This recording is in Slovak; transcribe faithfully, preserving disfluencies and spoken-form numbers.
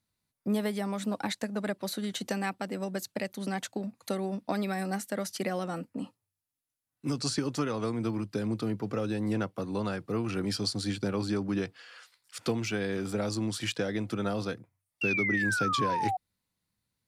nevedia možno až tak dobre posúdiť, či ten nápad je vôbec pre tú značku, ktorú oni majú na starosti, relevantný. No to si otvoril veľmi dobrú tému, to mi popravde nenapadlo najprv, že myslel som si, že ten rozdiel bude v tom, že zrazu musíš tej agentúre naozaj, to je dobrý insight, že aj